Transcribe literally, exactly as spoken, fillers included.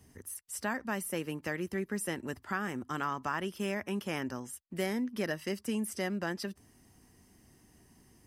Start by saving thirty-three percent with Prime on all body care and candles. Then get a fifteen stem bunch of